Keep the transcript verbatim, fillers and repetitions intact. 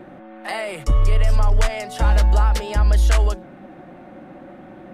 Hey, get in my way and try to block me, I'ma show a